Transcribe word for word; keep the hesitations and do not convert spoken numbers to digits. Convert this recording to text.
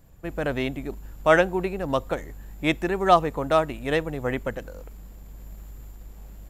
பெற வேண்டியும் பழங்குடியின மக்கள் இத்திருவிழாவை கொண்டாடி இறைவனை வழிபட்டனர்.